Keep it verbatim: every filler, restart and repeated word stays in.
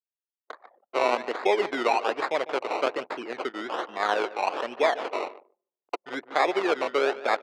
Um, before we do that, I just want to take a second to introduce my awesome guest. You probably remember that